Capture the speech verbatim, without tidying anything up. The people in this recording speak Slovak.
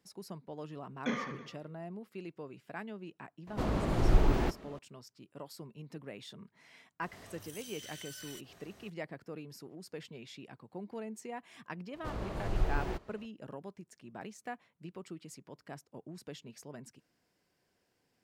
Skúsom položila Marošovi Černému, Filipovi Fraňovi a Ivanovi z spoločnosti Rossum Integration. Ak chcete vedieť, aké sú ich triky, vďaka ktorým sú úspešnejší ako konkurencia a kde vám pripraví kávu prvý robotický barista, vypočujte si podcast o úspešných slovenských